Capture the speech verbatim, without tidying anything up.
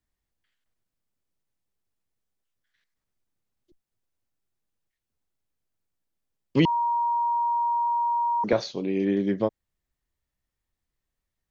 Oui, regarde sur les, les vingt.